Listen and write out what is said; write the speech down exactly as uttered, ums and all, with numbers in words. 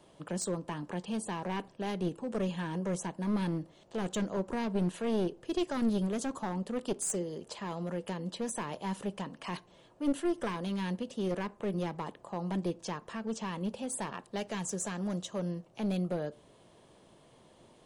กระทรวงต่างประเทศสหรัฐและอดีตผู้บริหารบริษัทน้ำมันตลอดจนโอปราห์วินฟรีพิธีกรหญิงและเจ้าของธุรกิจสื่อชาวอเมริกันเชื้อสายแอฟริกันค่ะวินฟรีกล่าวในงานพิธีรับปริญญาบัตรของบัณฑิตจากภาควิชานิเทศศาสตร์และการสื่อสารมวลชนแอนเนนเบิร์ก